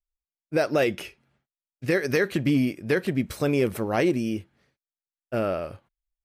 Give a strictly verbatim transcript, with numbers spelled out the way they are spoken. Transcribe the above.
that like there there could be there could be plenty of variety uh